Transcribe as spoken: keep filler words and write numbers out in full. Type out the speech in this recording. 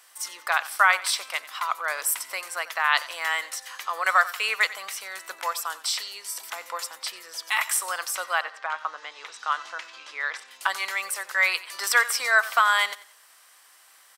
So you've got fried chicken, pot roast, things like that. And uh, one of our favorite things here is the boursin cheese. Fried boursin cheese is excellent. I'm so glad it's back on the menu. It was gone for a few years. Onion rings are great. Desserts here are fun.